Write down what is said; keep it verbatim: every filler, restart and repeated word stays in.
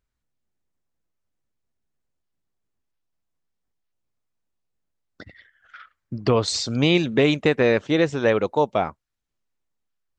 dos mil veinte, ¿te refieres a la Eurocopa?